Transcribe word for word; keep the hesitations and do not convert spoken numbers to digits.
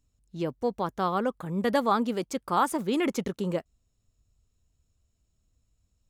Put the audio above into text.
எப்போ பாத்தாலும் கண்டத வாங்கி வச்சு காச வீணடிச்சுட்டு இருக்கீங்க.